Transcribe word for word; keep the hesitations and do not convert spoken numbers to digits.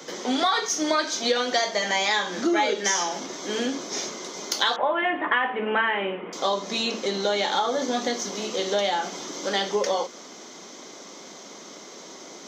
much, much younger than I am Good. right now. Mm? I've always had the mind of being a lawyer. I always wanted to be a lawyer when I grow up.